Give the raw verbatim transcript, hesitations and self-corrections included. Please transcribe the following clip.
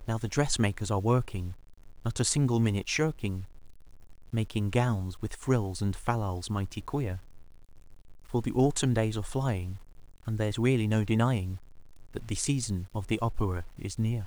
Now the dressmakers are working, not a single minute shirking, making gowns with frills and fallals mighty queer. For the autumn days are flying, and there's really no denying that the season of the opera is near.